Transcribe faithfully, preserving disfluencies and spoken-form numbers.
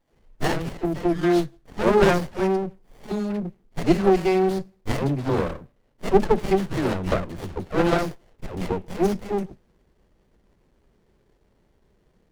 introduce pro wrestling, food, video games, and more. Click the Patreon button to support us and get instant